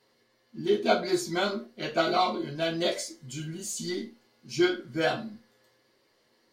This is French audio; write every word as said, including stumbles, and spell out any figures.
L'établissement est alors une annexe du lycée Jules Verne.